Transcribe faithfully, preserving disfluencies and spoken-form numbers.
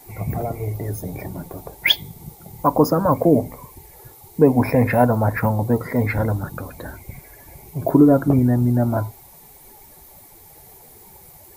ngaphakameni ezinhle madoda. Makhosi amakhulu, bekuhle njalo majongo, bekuhle njalo madoda. Ngikhulula kunina mina mama.